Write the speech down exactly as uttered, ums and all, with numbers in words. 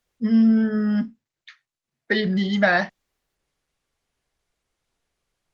อืม ธีมนี้ไหม?